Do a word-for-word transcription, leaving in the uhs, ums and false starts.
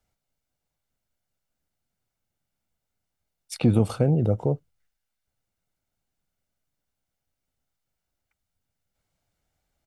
Schizophrénie, d'accord?